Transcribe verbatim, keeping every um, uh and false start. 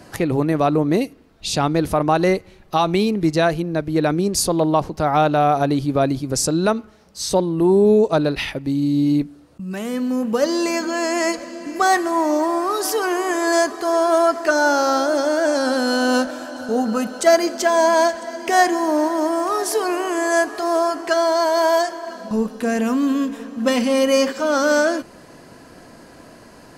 दाखिल होने वालों में शामिल फरमा ले। आमीन बिजाहिन नबील अमीन सल्लल्लाहु तआला अलैहि वालिहि वसल्लम। सल्लू अलल हबीब। मैं मुबल्लिग बनूं सुन्नतों का, खूब चर्चा करूं सुन्नतों का, हो करम बहरे खां